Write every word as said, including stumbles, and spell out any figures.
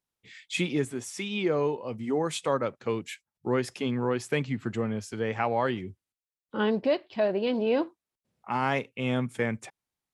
She is the C E O of Your Startup Coach, Royce King. Royce, thank you for joining us today. How are you? I'm good, Cody. And you? I am fantastic.